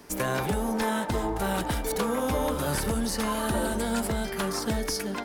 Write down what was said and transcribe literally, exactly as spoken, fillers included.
Ставлю на повтор, позволь заново касаться